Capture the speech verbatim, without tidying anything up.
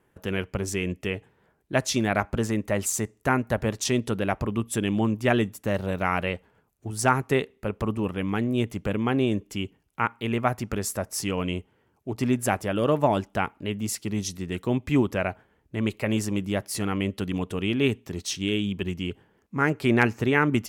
tener presente. La Cina rappresenta il settanta per cento della produzione mondiale di terre rare, usate per produrre magneti permanenti a elevate prestazioni, utilizzati a loro volta nei dischi rigidi dei computer, nei meccanismi di azionamento di motori elettrici e ibridi, ma anche in altri ambiti